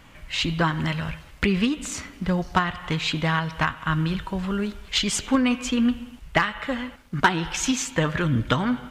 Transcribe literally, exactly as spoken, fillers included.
și doamnelor, priviți de o parte și de alta a Milcovului și spuneți-mi dacă mai există vreun domn